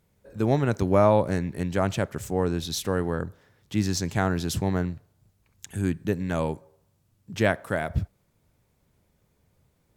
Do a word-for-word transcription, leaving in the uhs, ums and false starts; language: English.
The woman at the well in, in John chapter four, there's a story where Jesus encounters this woman who didn't know jack crap.